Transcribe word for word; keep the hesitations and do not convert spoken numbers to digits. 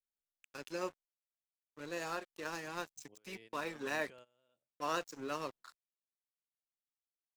मतलब मतलब यार क्या यार, सिक्सटी वही ना फाइव उनका। लाख पांच लाख